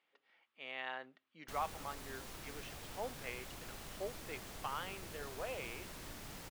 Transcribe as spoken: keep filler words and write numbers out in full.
and you drop them on your dealership's homepage and hope they find their way